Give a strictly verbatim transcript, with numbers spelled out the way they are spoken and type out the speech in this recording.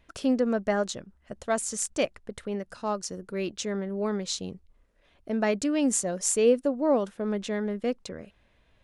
The Kingdom of Belgium had thrust a stick between the cogs of the great German war machine, and by doing so saved the world from a German victory.